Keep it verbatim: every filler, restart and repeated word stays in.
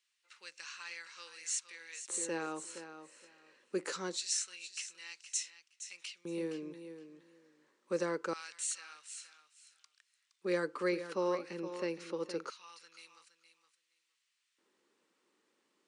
with the higher Holy Spirit self. We consciously connect and commune with our God self. We are grateful and thankful to call the name of